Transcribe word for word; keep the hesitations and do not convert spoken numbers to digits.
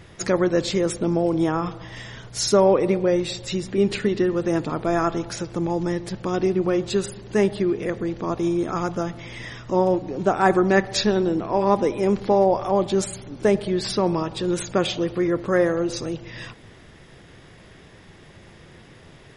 discovered that she has pneumonia. So anyway, she's being treated with antibiotics at the moment. But anyway, just thank you, everybody. Uh, the oh, the ivermectin and all the info. Oh, just thank you so much, and especially for your prayers.